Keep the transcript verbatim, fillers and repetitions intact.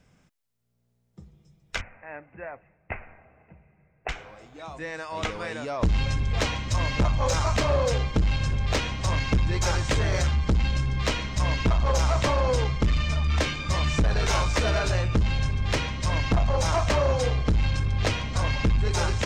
I'm deaf. Yo, Dan and Automator. Yo, yo. Uh, uh, uh, uh, uh, they got a share. Uh, uh, uh, uh, uh, set it up, settle it. Uh, uh, uh, uh, uh, they got a